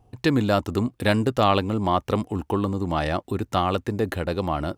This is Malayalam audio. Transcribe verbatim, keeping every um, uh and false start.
അറ്റമില്ലാത്തതും രണ്ട് താളങ്ങൾ മാത്രം ഉൾക്കൊള്ളുന്നതുമായ ഒരു താളത്തിന്റെ ഘടകമാണ്